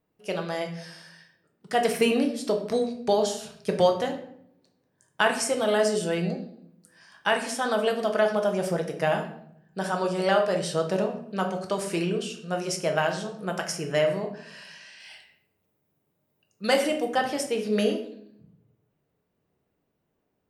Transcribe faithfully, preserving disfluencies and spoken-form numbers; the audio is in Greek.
και να με κατευθύνει στο πού, πώς και πότε, άρχισε να αλλάζει η ζωή μου. Άρχισα να βλέπω τα πράγματα διαφορετικά, να χαμογελάω περισσότερο, να αποκτώ φίλους, να διασκεδάζω, να ταξιδεύω. Μέχρι που κάποια στιγμή